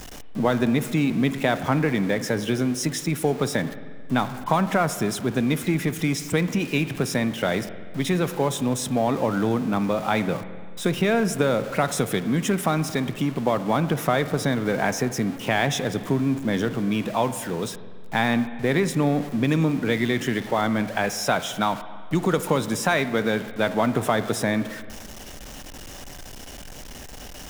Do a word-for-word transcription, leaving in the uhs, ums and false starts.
while the Nifty Mid-Cap one hundred Index has risen sixty-four percent. Now, contrast this with the Nifty fifty's twenty-eight percent rise, which is of course no small or low number either. So here's the crux of it. Mutual funds tend to keep about one to five percent of their assets in cash as a prudent measure to meet outflows, and there is no minimum regulatory requirement as such. Now, you could of course decide whether that one to five percent